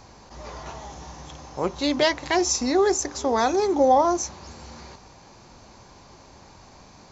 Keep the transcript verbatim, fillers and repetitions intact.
у тебя красивый сексуальный голос